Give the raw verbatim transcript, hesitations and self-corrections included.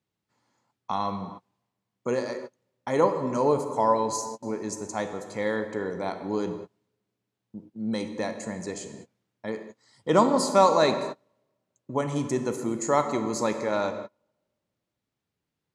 Um, but it, I don't know if Carl's is the type of character that would make that transition. I, it almost felt like when he did the food truck, it was like a,